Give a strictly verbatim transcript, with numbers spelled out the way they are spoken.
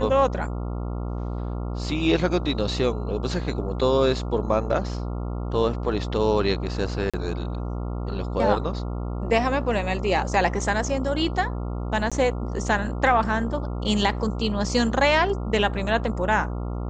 la otra. Sí, es la continuación. Lo que pasa es que como todo es por mangas, todo es por historia que se hace en, el- en los Ya va. cuadernos. Déjame ponerme al día. O sea, las que están haciendo ahorita van a ser, están trabajando en la continuación real de la primera temporada.